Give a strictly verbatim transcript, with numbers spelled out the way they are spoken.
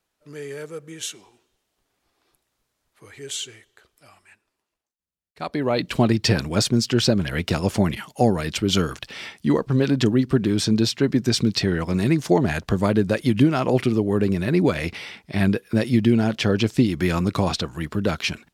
may ever be so. For his sake, amen. Copyright twenty ten, Westminster Seminary, California. All rights reserved. You are permitted to reproduce and distribute this material in any format, provided that you do not alter the wording in any way and that you do not charge a fee beyond the cost of reproduction.